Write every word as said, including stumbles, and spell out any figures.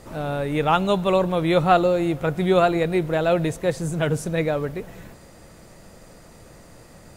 ఈ రామ్ గోపాల్ వర్మ వ్యూహాలు, ఈ ప్రతి వ్యూహాలు ఇవన్నీ ఇప్పుడు ఎలాగో డిస్కషన్స్ నడుస్తున్నాయి కాబట్టి